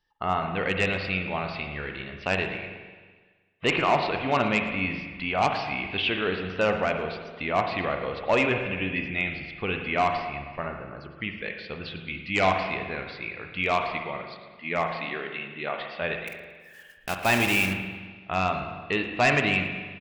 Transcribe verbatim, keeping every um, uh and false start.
Um, they're adenosine, guanosine, uridine, and cytidine. They can also, if you want to make these deoxy, if the sugar is instead of ribose, it's deoxyribose, all you have to do to these names is put a deoxy in front of them as a prefix. So this would be deoxyadenosine, or deoxyguanosine, deoxyuridine, deoxycytidine. Now thymidine, um, is, thymidine